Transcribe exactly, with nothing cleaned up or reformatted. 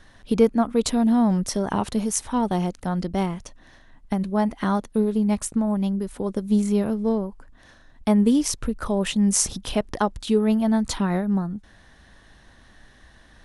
He did not return home till after his father had gone to bed, and went out early next morning before the vizier awoke, and these precautions he kept up during an entire month.